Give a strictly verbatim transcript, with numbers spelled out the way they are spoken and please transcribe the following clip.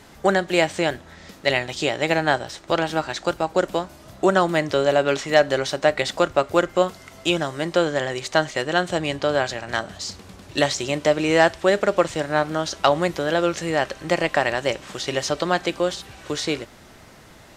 una ampliación de la energía de granadas por las bajas cuerpo a cuerpo, un aumento de la velocidad de los ataques cuerpo a cuerpo y un aumento de la distancia de lanzamiento de las granadas. La siguiente habilidad puede proporcionarnos aumento de la velocidad de recarga de fusiles automáticos, fusiles